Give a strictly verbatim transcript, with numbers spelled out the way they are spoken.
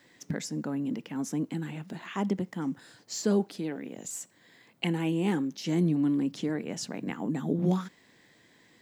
person going into counseling, and I have had to become so curious, and I am genuinely curious right now. Now, why?